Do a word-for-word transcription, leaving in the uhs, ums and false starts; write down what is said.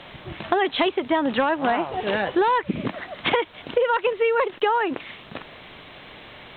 I'm going to chase it down the driveway. Oh, look! See if I can see where it's going.